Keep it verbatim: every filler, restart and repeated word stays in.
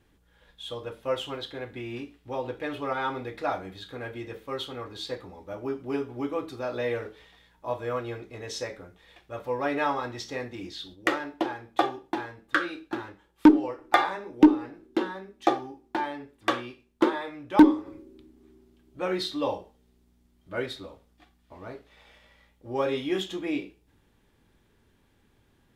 So the first one is going to be, well, depends where I am in the club, if it's going to be the first one or the second one. But we, we'll, we'll go to that layer of the onion in a second. But for right now, understand these. One and two and three and four and one and two and three and done. Very slow. Very slow. All right? What it used to be